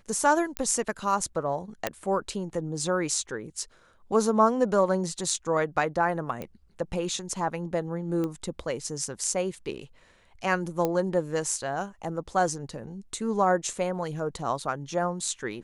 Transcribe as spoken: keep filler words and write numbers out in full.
The Southern Pacific Hospital at fourteenth and Missouri Streets was among the buildings destroyed by dynamite, the patients having been removed to places of safety, and the Linda Vista and the Pleasanton, two large family hotels on Jones Street,